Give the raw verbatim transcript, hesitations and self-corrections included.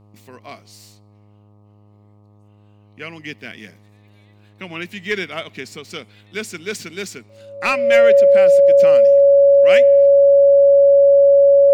for us. Y'all don't get that yet. Come on, if you get it, I, okay, so, so listen, listen, listen. I'm married to Pastor Katani, right?